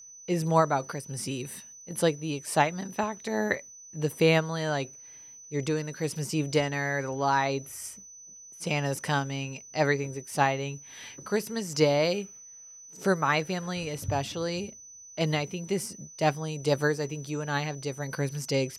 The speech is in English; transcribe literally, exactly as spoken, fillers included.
is more about Christmas Eve. It's like the excitement factor, the family, like you're doing the Christmas Eve dinner, the lights, Santa's coming, everything's exciting. Christmas Day, for my family especially, and I think this definitely differs. I think you and I have different Christmas Day ex-